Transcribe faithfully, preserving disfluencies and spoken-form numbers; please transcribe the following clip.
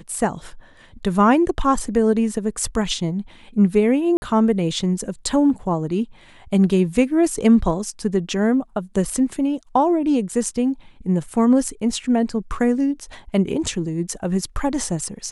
itself, divine the possibilities of expression in varying combinations of tone quality, and gave vigorous impulse to the germ of the symphony already existing in the formless instrumental preludes and interludes of his predecessors.